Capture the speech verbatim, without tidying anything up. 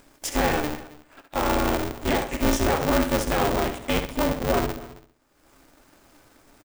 ten. Um, yeah, the internet worth is now like eight point one.